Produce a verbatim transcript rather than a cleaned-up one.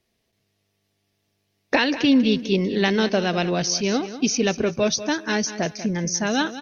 Cal que indiquin la nota d'avaluació i si la proposta ha estat finançada